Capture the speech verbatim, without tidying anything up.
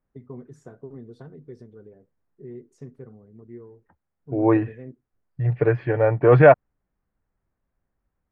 y come- estaba comiendo sano y pues en realidad eh, se enfermó y murió un montón Uy, de gente. impresionante. O sea,